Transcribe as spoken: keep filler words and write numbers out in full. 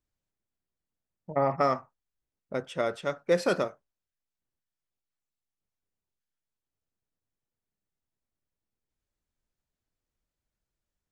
हाँ हाँ। अच्छा अच्छा, कैसा था?